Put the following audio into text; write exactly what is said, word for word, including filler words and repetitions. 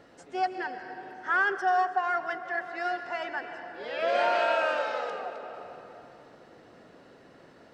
Statement. Hand off our winter fuel payment. Yeah.